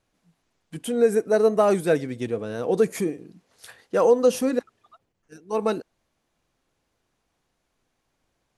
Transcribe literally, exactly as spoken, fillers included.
bütün lezzetlerden daha güzel gibi geliyor bana. Yani o da kü ya onu da şöyle e, normal